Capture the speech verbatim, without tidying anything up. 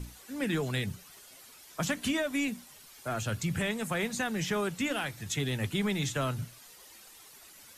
en million ind. Og så giver vi altså de penge fra indsamlingsshowet direkte til energiministeren.